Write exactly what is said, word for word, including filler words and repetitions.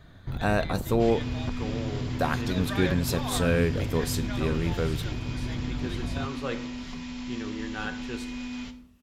Uh, I thought the acting was good in this episode. I thought Cynthia Erivo was. Because it sounds like, you know, you're not just